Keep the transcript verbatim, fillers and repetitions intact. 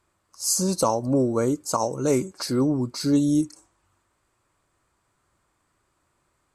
丝藻目为藻类植物之一。